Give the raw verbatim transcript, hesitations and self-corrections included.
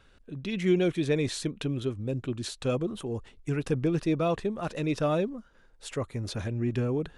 Did you notice any symptoms of mental disturbance or irritability about him at any time?" struck in Sir Henry Durwood.